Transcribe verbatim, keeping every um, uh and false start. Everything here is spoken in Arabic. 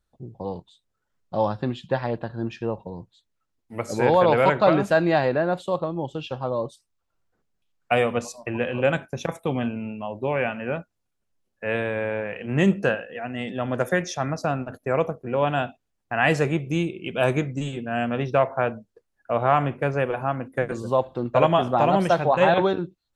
وخلاص، او هتمشي دي حياتك هتمشي كده وخلاص. طب بس هو لو خلي بالك فكر بقى. لثانيه هيلاقي نفسه هو كمان ما وصلش لحاجه اصلا. ايوه، بس اللي, اللي انا اكتشفته من الموضوع يعني ده، آه ان انت يعني لو ما دافعتش عن مثلا اختياراتك، اللي هو انا انا عايز اجيب دي يبقى هجيب دي، انا ماليش دعوه بحد، او هعمل كذا يبقى هعمل كذا. بالظبط، انت ركز طالما مع طالما مش نفسك هتضايقك. وحاول